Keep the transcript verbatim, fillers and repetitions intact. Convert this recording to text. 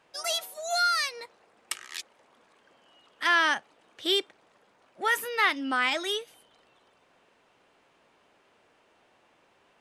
Leaf won! Uh, Peep, wasn't that my leaf?